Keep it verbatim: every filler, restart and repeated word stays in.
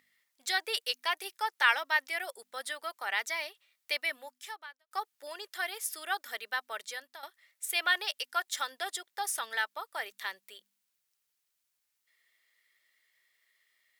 ଯଦି ଏକାଧିକ ତାଳବାଦ୍ୟର ଉପଯୋଗ କରାଯାଏ, ତେବେ ମୁଖ୍ୟ ବାଦକ ପୁଣି ଥରେ ସୁର ଧରିବା ପର୍ଯ୍ୟନ୍ତ ସେମାନେ ଏକ ଛନ୍ଦଯୁକ୍ତ ସଂଳାପ କରିଥାନ୍ତି ।